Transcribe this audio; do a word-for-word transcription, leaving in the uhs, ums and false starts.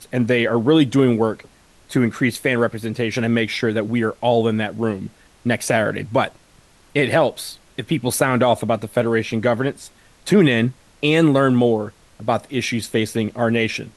and they are really doing work to increase fan representation and make sure that we are all in that room next Saturday. But it helps if people sound off about the Federation governance, tune in, and learn more about the issues facing our nation.